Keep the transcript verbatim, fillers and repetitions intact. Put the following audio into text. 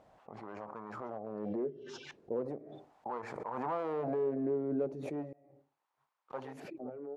Ok, bah j'en connais, je crois que j'en connais deux. Redis... Ouais, redis-moi l'intitulé du... Pas du film allemand.